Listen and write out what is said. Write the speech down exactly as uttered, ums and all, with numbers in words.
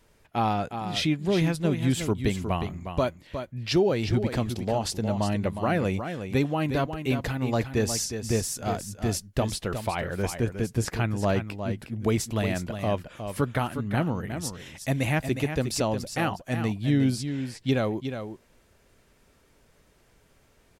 Uh, uh, she really she has no really use has for no Bing, use Bong, Bing Bong, but, but Joy, who becomes, who becomes lost in the mind of Riley, Riley, they wind they up wind in kind of like this, like this, this, uh, this, uh, this dumpster, dumpster fire, this, this, this, this kind of like, like wasteland, wasteland of, of forgotten, forgotten memories. memories, and they have and to they get have themselves to get themselves out, and they use, use, you know, you know.